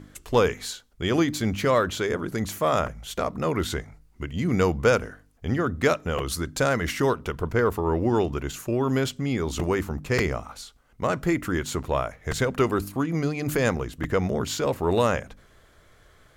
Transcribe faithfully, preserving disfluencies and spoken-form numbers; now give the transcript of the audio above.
place. The elites in charge say everything's fine, stop noticing. But you know better. And your gut knows that time is short to prepare for a world that is four missed meals away from chaos. My Patriot Supply has helped over three million families become more self-reliant.